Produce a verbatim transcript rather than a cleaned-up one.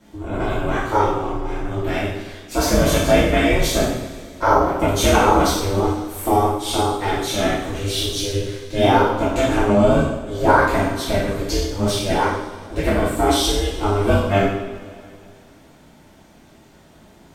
Okay. Så skal du så drikke hver eneste potentielle arbejdsgiver, for så at uh, kunne sige til, det er på den her måde, jeg kan skabe værdi hos jer. Det kan man først sige, når man ved, hvem